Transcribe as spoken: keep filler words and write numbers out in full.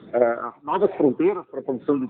Uh, nova fronteiras para a produção de